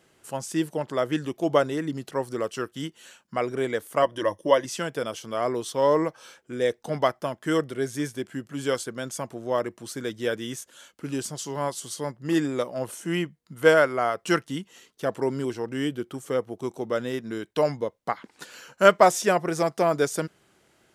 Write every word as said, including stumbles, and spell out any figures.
Offensive contre la ville de Kobane, limitrophe de la Turquie. Malgré les frappes de la coalition internationale au sol, les combattants kurdes résistent depuis plusieurs semaines sans pouvoir repousser les djihadistes. Plus de cent soixante mille ont fui vers la Turquie, qui a promis aujourd'hui de tout faire pour que Kobane ne tombe pas. Un patient présentant des symptômes